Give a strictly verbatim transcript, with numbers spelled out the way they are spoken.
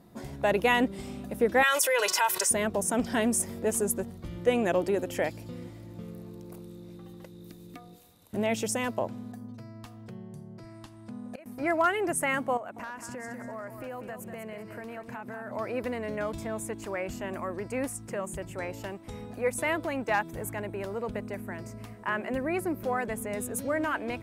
But again, if your ground's really tough to sample, sometimes this is the thing that'll do the trick. And there's your sample. If you're wanting to sample a pasture or a field that's been in perennial cover or even in a no-till situation or reduced till situation, your sampling depth is going to be a little bit different. Um, and the reason for this is, is we're not mixing